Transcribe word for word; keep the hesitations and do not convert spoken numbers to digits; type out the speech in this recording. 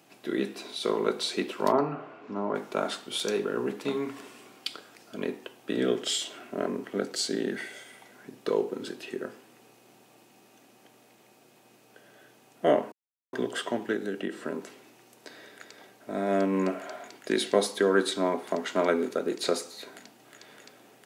to it. So let's hit run. Now it asks to save everything and it builds, and let's see if it opens it here. Oh, it looks completely different. And this was the original functionality, that it just